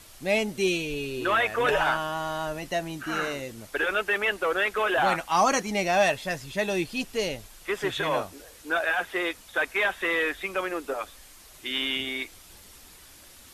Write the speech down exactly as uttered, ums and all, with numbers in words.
Mentira. No hay cola. No, me está mintiendo. Pero no te miento, no hay cola. Bueno, ahora tiene que haber, ya si ya lo dijiste. ¿Qué sé yo? No, hace, saqué hace cinco minutos. Y